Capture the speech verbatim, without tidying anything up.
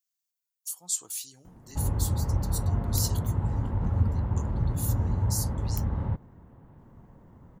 François Fillon défend son stéthoscope circulaire avec des bornes de feuilles sans cuisiner.